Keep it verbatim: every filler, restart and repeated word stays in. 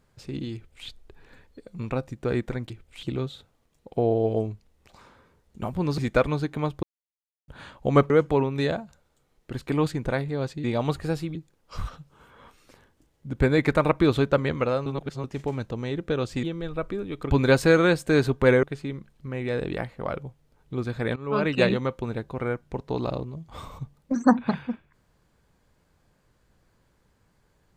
Sí, un ratito ahí tranquilos. O... No, pues no sé, visitar, no sé qué más. O me pruebe por un día, pero es que luego sin traje o así. Digamos que es así. Depende de qué tan rápido soy también, ¿verdad? No sé cuánto tiempo me tomé ir, pero si bien, bien rápido, yo creo que pondría a ser este superhéroe que sí me iría de viaje o algo. Los dejaría en un lugar y ya yo Ok. me pondría a correr por todos lados, ¿no?